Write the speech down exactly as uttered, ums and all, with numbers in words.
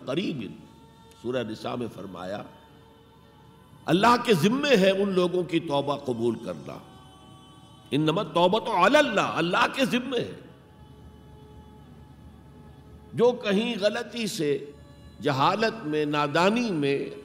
करीबिन। सूरह निसा में फरमाया अल्लाह के जिम्मे है उन लोगों की तौबा कबूल करना। इन्नमा तौबतु अलल्लाह, अल्लाह के जिम्मे है। जो कहीं गलती से, जहालत में, नादानी में